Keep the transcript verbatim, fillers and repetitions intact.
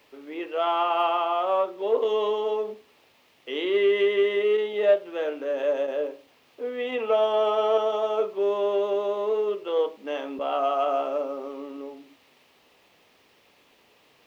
virago ejedvele világodott nem vár.